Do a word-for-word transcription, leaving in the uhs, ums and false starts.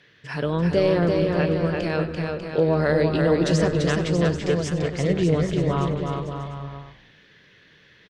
had a long day, or we had a workout, or, you know, we just have natural drips in their energy once in a while.